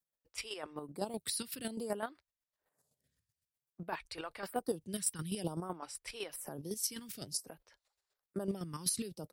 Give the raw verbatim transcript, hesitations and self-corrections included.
Temuggar också för den delen. Bertil har kastat ut nästan hela mammas teservis genom fönstret. Men mamma har slutat